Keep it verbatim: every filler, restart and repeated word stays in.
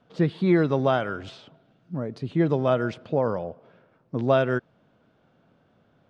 to hear the letters, right? To hear the letters plural. The letter